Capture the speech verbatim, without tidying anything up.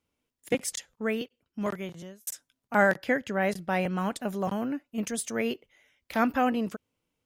Fixed-rate mortgages are characterized by amount of loan, interest rate, compounding